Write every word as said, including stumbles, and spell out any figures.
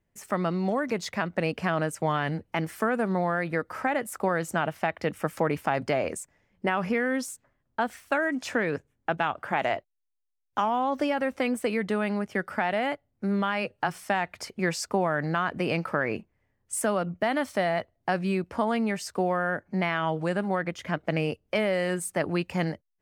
from a mortgage company count as one. And furthermore, your credit score is not affected for forty-five days. Now, here's a third truth about credit. All the other things that you're doing with your credit might affect your score, not the inquiry. So a benefit of you pulling your score now with a mortgage company is that we can